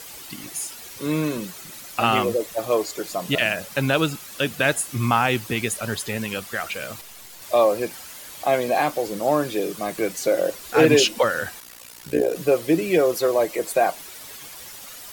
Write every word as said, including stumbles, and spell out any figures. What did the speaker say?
fifties. Mm. Um, he was like the host or something. Yeah, and that was like that's my biggest understanding of Groucho. Oh, it, I mean, apples and oranges, my good sir. I'm it sure. Is, the the videos are like it's that